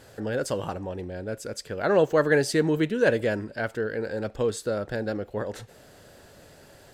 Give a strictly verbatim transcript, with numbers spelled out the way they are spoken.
Man, that's a lot of money, man. That's that's killer. I don't know if we're ever going to see a movie do that again after in, in a post uh, pandemic world.